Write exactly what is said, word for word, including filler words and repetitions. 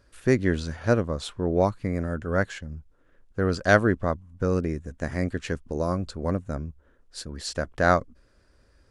Figures ahead of us were walking in our direction. There was every probability that the handkerchief belonged to one of them, so we stepped out.